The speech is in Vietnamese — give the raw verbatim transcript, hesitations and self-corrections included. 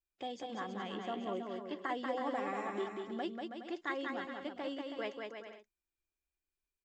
Cây sông lạnh này xong rồi cái tay vô á bà, bị bị mấy mấy cái tay mà cái cây quẹt